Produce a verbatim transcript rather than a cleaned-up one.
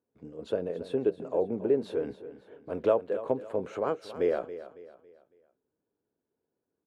und seine entzündeten Augen blinzeln. Man glaubt, er kommt vom Schwarzmeer.